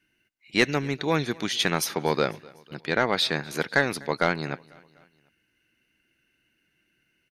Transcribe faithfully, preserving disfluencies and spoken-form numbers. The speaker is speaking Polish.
Jedną mi dłoń wypuśćcie na swobodę! Napierała się, zerkając błagalnie na